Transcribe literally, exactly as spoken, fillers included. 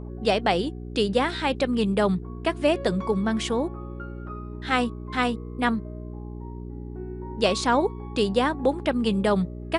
Giải bảy, trị giá hai trăm nghìn đồng, các vé tận cùng mang số hai hai năm. Giải sáu, trị giá bốn trăm nghìn đồng,